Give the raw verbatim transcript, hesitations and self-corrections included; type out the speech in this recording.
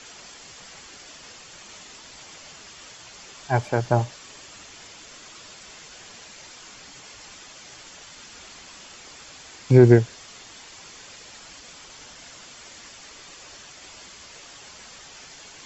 अच्छा अच्छा। जी जी।